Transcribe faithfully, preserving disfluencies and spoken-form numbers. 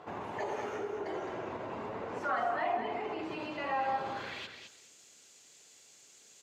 श्वास पर पीछे की तरफ।